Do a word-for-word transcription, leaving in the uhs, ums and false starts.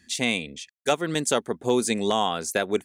change. Governments are proposing laws that would